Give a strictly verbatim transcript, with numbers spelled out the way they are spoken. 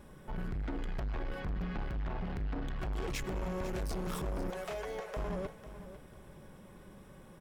یک بار از این خانه